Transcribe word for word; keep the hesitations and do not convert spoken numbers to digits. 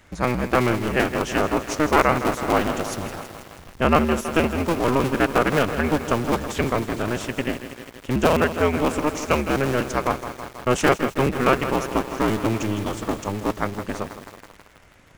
정상회담을 위해 러시아로 출발한 것으로 알려졌습니다. 연합뉴스 등 한국 언론들에 따르면 한국 정부 핵심 관계자는 십일 일 김정은을 태운 것으로 추정되는 열차가 러시아 국동 블라디보스토크로 이동 중인 것으로 정부 당국에서